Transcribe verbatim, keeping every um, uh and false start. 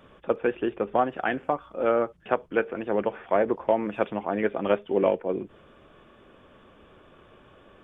Tatsächlich, das war nicht einfach. Ich habe letztendlich aber doch frei bekommen. Ich hatte noch einiges an Resturlaub. Also